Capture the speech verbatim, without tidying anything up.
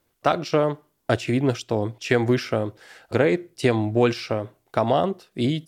Также очевидно, что чем выше грейд, тем больше команд и